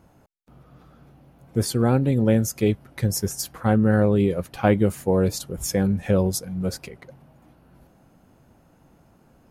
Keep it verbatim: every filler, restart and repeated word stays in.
The surrounding landscape consists primarily of taiga forest with sandhills and muskeg.